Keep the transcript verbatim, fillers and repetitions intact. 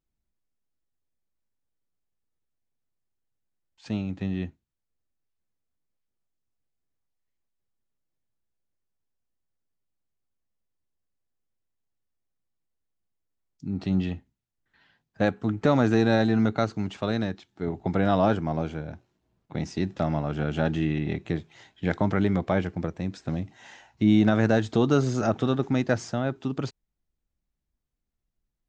Sim, entendi. Entendi. É, pô, então, mas aí ali no meu caso, como eu te falei, né? Tipo, eu comprei na loja, uma loja conhecida, tá? Uma loja já de. Que a gente já compra ali, meu pai já compra há tempos também. E na verdade, todas, a, toda a documentação é tudo